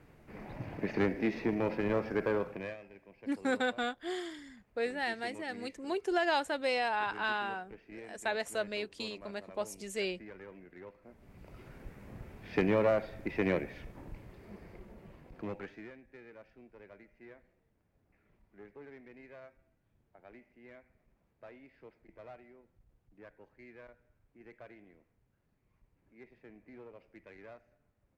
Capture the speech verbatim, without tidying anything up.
Excelentíssimo senhor secretário-geral do Conselho da Paz. Pois é, mas é muito, muito legal saber a, a- sabe, essa meio que, como é que eu posso dizer? Senhoras e senhores, como presidente da Xunta de Galicia, les doy la bienvenida a Galicia, país hospitalario de acogida y de cariño. Y ese sentido de la hospitalidad